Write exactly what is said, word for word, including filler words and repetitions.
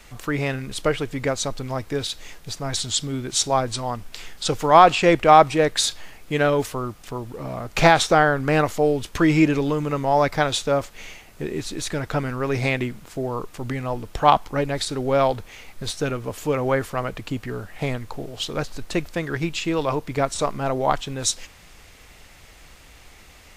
freehand, especially if you've got something like this that's nice and smooth that slides on. So for odd-shaped objects, you know, for for uh, cast iron manifolds, preheated aluminum, all that kind of stuff, it's it's going to come in really handy for for being able to prop right next to the weld instead of a foot away from it to keep your hand cool. So that's the TIG finger heat shield. I hope you got something out of watching this.